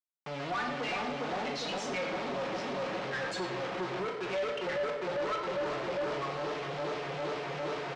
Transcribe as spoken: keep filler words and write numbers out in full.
One thing that she said was to, to, to, to, to, to, to, to, to, to,